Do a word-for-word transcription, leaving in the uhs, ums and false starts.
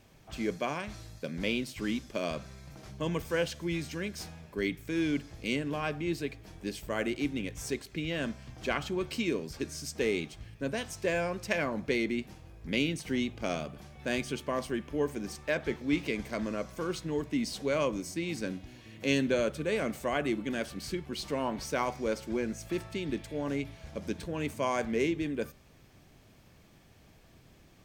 To you by the Main Street Pub, home of fresh squeezed drinks, great food, and live music. This Friday evening at six p.m., Joshua Keels hits the stage. Now that's downtown, baby. Main Street Pub. Thanks to sponsor report for this epic weekend coming up, first Northeast swell of the season. And uh, today on Friday, we're going to have some super strong southwest winds, fifteen to twenty, up to twenty-five, maybe even to